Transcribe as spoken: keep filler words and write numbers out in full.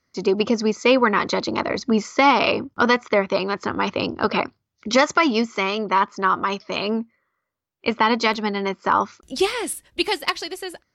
to do because we say we're not judging others. We say, oh, that's their thing. That's not my thing. Okay. Just by you saying that's not my thing, is that a judgment in itself? Yes, because actually this is